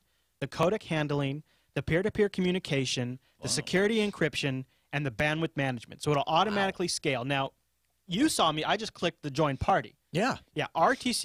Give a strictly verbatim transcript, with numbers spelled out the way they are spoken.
the codec handling, the peer-to-peer communication, the wow. security encryption, and the bandwidth management. So it'll automatically wow. scale. Now, you saw me, I just clicked the join party. Yeah. Yeah, R T C